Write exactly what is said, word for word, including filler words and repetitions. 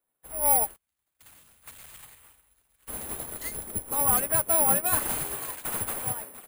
To vào đi ba, to vào đi ba.